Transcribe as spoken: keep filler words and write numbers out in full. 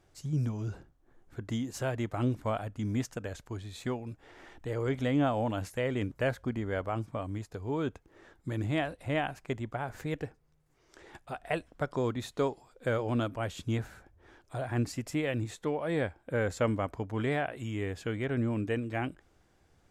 sige noget. Fordi så er de bange for, at de mister deres position. Det er jo ikke længere under Stalin. Der skulle de være bange for at miste hovedet. Men her, her skal de bare fedte. Og alt var gået i stå øh, under Brezhnev. Og han citerer en historie, øh, som var populær i øh, Sovjetunionen dengang.